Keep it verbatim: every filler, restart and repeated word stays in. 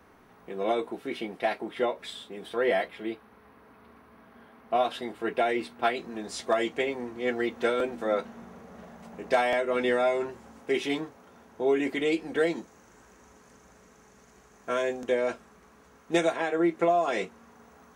in the local fishing tackle shops, in three actually, asking for a day's painting and scraping in return for a, a day out on your own fishing, all you could eat and drink, and uh, never had a reply.